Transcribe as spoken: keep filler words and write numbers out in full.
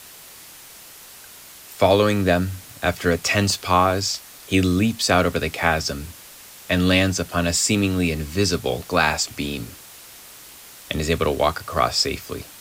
Following them, after a tense pause, he leaps out over the chasm and lands upon a seemingly invisible glass beam and is able to walk across safely.